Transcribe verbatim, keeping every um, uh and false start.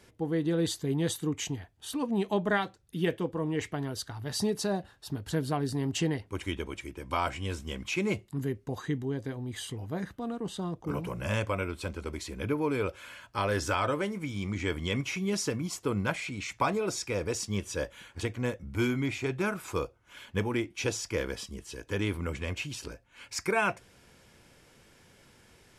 Pověděli stejně stručně. Slovní obrat, je to pro mě španělská vesnice, jsme převzali z němčiny. Počkejte, počkejte, vážně z němčiny? Vy pochybujete o mých slovech, pane Rosáku? No to ne, pane docente, to bych si nedovolil, ale zároveň vím, že v němčině se místo naší španělské vesnice řekne böhmische Dörfer, neboli české vesnice, tedy v množném čísle. Zkrát